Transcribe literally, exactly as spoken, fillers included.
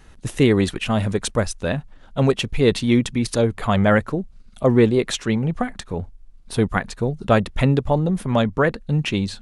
The theories which I have expressed there, and which appear to you to be so chimerical, are really extremely practical. So practical that I depend upon them for my bread and cheese.